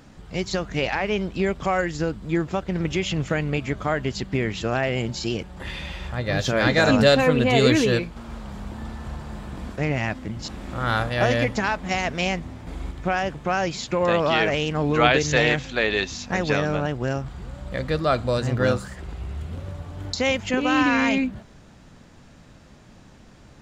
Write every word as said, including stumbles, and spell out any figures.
It's okay. I didn't. Your car's uh, your fucking magician friend made your car disappear, so I didn't see it. I got you. I got a dud from the dealership. It happens. Ah, yeah, I like yeah. your top hat, man. Probably, probably store Thank a lot you. of anal lube Drive in safe, there. ladies and I gentlemen. will. I will. Yeah. Good luck, boys I and girls. Will. Safe July.